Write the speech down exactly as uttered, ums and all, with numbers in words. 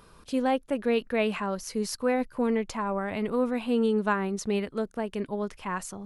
He liked the great grey house whose square corner tower and overhanging vines made it look like an old castle.